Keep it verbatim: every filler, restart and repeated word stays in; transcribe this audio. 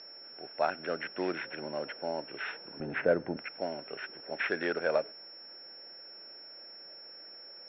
por parte de auditores do Tribunal de Contas, do Ministério Público de Contas, do conselheiro relator.